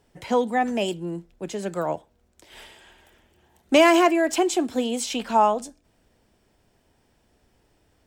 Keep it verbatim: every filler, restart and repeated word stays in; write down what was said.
Pilgrim Maiden, which is a girl. "May I have your attention, please?" she called.